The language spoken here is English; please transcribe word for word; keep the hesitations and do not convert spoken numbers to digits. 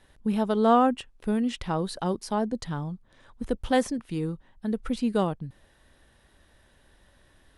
We have a large, furnished house outside the town, with a pleasant view and a pretty garden.